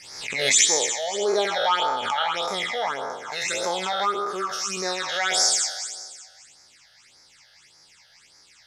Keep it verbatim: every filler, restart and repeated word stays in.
Yes, sir. All the way down the bottom, the bottom left-hand corner, is the phone number, Kurt's email address.